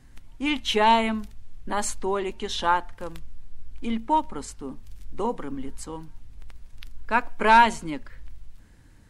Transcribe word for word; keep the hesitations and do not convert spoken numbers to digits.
Иль чаем на столике шатком, иль попросту добрым лицом. Как праздник